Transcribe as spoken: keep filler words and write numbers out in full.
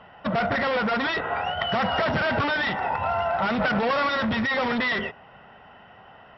పత్రికల్లో చదివి కక్కచ్చినట్టున్నది. అంత ఘోరమైన బిజీగా ఉండి